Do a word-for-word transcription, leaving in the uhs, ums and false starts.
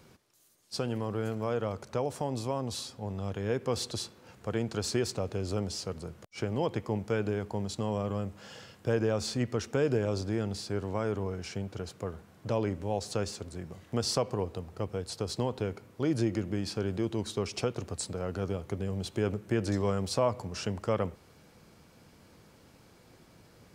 Saņem arvien vairāk telefonu zvanus un arī e-pastus par interesi iestāties zemesardzē. Šie notikumi pēdējie, ko mēs novērojam, pēdējās, īpaši pēdējās dienas ir vairojuši interesi par dalību valsts aizsardzībā. Mēs saprotam, kāpēc tas notiek. Līdzīgi ir bijis arī divi tūkstoši četrpadsmitajā gadā, kad jau mēs piedzīvojam sākumu šim karam.